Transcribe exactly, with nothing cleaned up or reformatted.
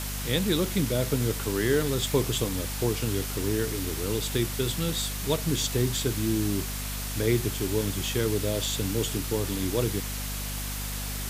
Andy, looking back on your career, let's focus on the portion of your career in the real estate business. What mistakes have you made that you're willing to share with us? And most importantly, what have you